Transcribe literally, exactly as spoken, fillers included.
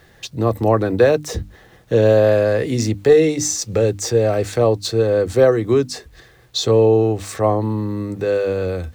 Not more than that. Uh, easy pace, but uh, I felt uh, very good. So from the